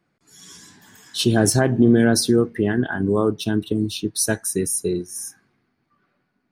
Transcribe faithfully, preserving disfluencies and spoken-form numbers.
She has had numerous European and World Championship successes.